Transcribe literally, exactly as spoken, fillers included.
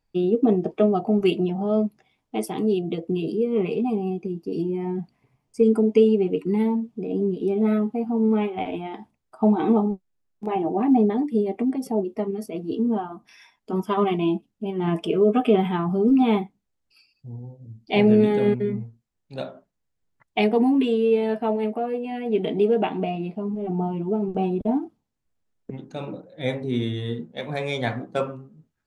Thì giúp mình tập trung vào công việc nhiều hơn. Hai sẵn dịp được nghỉ lễ này nè thì chị, à, xin công ty về Việt Nam để nghỉ giải lao, cái không may lại, à không hẳn là hông may là quá may mắn thì, à, trúng cái show Mỹ Tâm nó sẽ diễn vào tuần sau này nè, nên là, kiểu, rất là hào hứng nha. Ồ, em thấy Em, Mỹ ơ Tâm dạ. em có muốn đi, ơ, không? Em có, ơ, dự định đi với bạn bè gì không? Hay là mời rủ bạn bè gì đó? Mỹ Tâm em thì em cũng hay nghe nhạc Mỹ Tâm,